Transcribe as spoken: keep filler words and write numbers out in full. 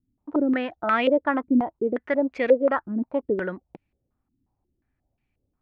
പുറമെ ആയിരക്കണക്കിന് ഇടത്തരം ചെറുകിട അണക്കെട്ടുകളും